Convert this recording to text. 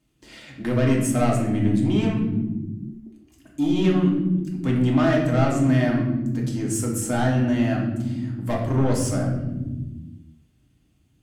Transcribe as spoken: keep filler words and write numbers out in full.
говорит с разными людьми и поднимает разные такие социальные вопросы.